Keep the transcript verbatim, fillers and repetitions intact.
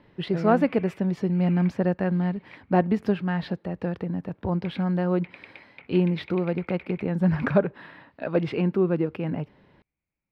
Szóval azért kérdeztem vissza, hogy miért nem szereted, mert bár biztos más a te történeted pontosan, de hogy én is túl vagyok egy-két ilyen zenekar, vagyis én túl vagyok ilyen egy